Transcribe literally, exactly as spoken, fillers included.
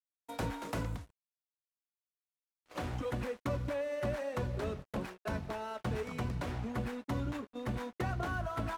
চোখে চোখে প্রথম দেখাতেই দুরু দুরু বুকে ভালো না